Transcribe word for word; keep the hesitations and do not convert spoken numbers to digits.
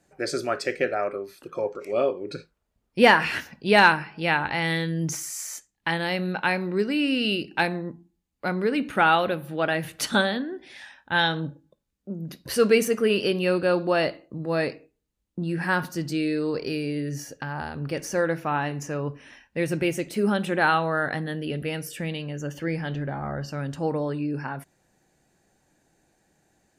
this is my ticket out of the corporate world. Yeah, yeah, yeah. And and I'm I'm really I'm I'm really proud of what I've done. Um so basically in yoga what what you have to do is um get certified. So there's a basic two hundred hour, and then the advanced training is a three hundred hour. So in total you have